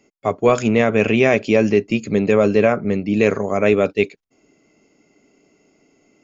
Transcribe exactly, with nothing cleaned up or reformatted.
Papua Ginea Berria ekialdetik mendebaldera mendilerro garai batek.